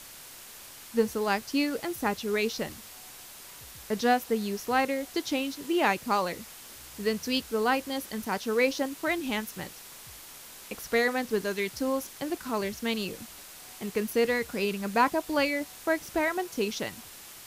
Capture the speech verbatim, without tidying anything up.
Then select Hue and Saturation. Adjust the Hue slider to change the eye color. Then tweak the lightness and saturation for enhancement. Experiment with other tools in the Colors menu, and consider creating a backup layer for experimentation.